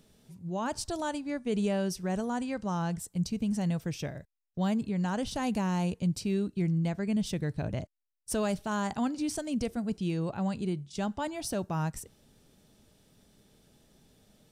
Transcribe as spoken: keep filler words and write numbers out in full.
watched a lot of your videos, read a lot of your blogs, and two things I know for sure. One, you're not a shy guy, and two, you're never going to sugarcoat it. So I thought I want to do something different with you. I want you to jump on your soapbox